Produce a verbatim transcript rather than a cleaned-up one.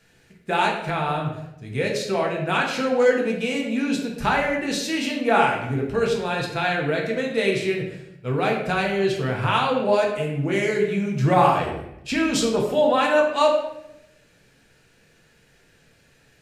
dot com to get started. Not sure where to begin? Use the Tire Decision Guide. You get a personalized tire recommendation, the right tires for how, what, and where you drive. Choose from the full lineup of